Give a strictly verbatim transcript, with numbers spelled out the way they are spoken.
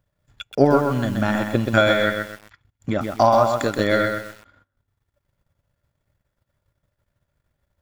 Orton and McIntyre. Yeah, Asuka there.